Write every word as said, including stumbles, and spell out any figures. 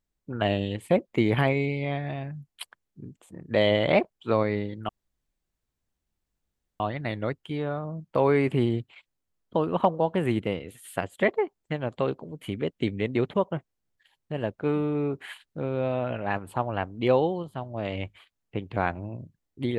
Này sếp thì hay à, đè ép rồi nói, nói này nói kia. Tôi thì tôi cũng không có cái gì để xả stress ấy, nên là tôi cũng chỉ biết tìm đến điếu thuốc thôi. Nên là cứ ờ, làm xong làm điếu xong rồi thỉnh thoảng đi